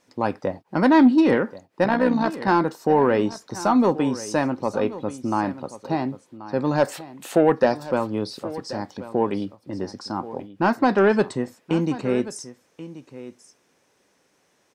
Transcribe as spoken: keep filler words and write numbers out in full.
like that. And when I'm here, then I will have counted four rays. The sum will be seven plus eight plus nine plus ten. So I will have four depth values of exactly forty in this example. Now if my derivative indicates